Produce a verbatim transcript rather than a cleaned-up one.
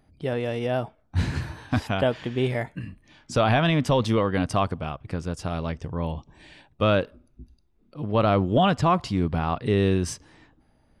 Yo, yo, yo. Stoked to be here. So I haven't even told you what we're going to talk about because that's how I like to roll. But what I want to talk to you about is